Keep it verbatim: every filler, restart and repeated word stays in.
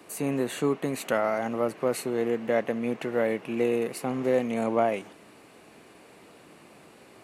seen the shooting star and was persuaded that a meteorite lay somewhere nearby.